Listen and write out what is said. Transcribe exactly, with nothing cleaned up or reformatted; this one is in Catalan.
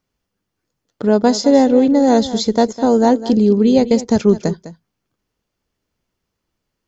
Però va ser la ruïna de la societat feudal qui li obrí aquesta ruta.